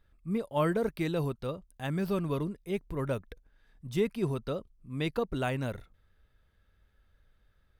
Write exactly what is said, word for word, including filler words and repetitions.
मी order केलं होतं ॲमेझॉनवरून एक प्रोडक्ट जे की होतं मेकअप लायनर.